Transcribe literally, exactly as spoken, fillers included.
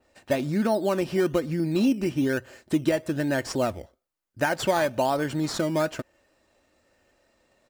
that you don't want to hear but you need to hear to get to the next level. That's why it bothers me so much.